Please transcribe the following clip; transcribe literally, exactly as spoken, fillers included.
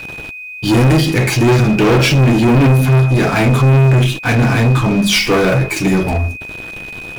Jährlich erklären Deutsche millionenfach ihr Einkommen durch eine Einkommenssteuererklärung.